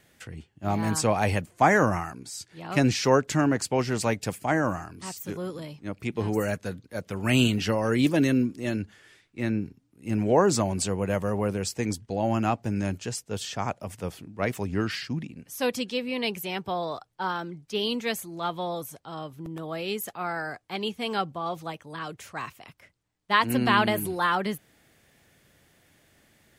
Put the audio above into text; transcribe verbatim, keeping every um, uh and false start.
Um, yeah. And so I had firearms. Yep. Can short-term exposures like to firearms? Absolutely. You know, people yes. who were at the at the range or even in in in in war zones or whatever, where there's things blowing up and then just the shot of the rifle you're shooting. So to give you an example, um, dangerous levels of noise are anything above like loud traffic. That's mm. about as loud as